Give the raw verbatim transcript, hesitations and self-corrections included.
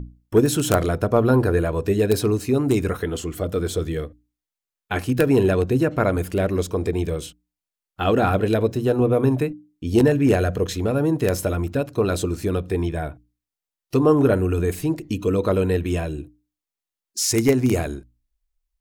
Puedes usar la tapa blanca de la botella de solución de hidrógeno sulfato de sodio. Agita bien la botella para mezclar los contenidos. Ahora abre la botella nuevamente y llena el vial aproximadamente hasta la mitad con la solución obtenida. Toma un gránulo de zinc y colócalo en el vial. Sella el vial.